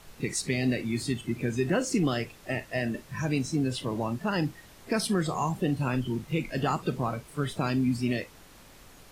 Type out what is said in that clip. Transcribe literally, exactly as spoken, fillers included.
to expand that usage, because it does seem like, and having seen this for a long time, customers oftentimes will take adopt a product first time using it